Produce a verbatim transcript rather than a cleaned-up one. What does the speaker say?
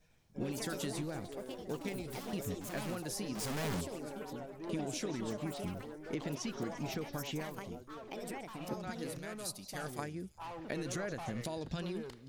when he searches you out? Or can you deceive him as one deceives a man? He will surely rebuke you, if in secret you show partiality. Will not his majesty terrify you, and the dread of him fall upon you?